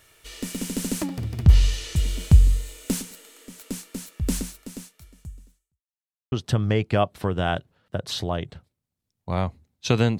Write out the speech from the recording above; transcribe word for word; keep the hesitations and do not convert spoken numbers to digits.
To make up for that that slight. Wow. So then